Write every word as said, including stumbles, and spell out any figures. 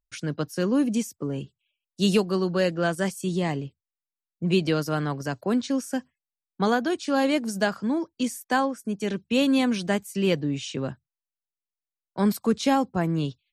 поцелуй в дисплей. Ее голубые глаза сияли. Видеозвонок закончился. Молодой человек вздохнул и стал с нетерпением ждать следующего. Он скучал по ней,